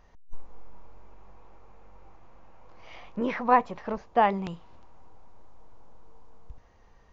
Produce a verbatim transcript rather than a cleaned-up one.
не хватит хрустальный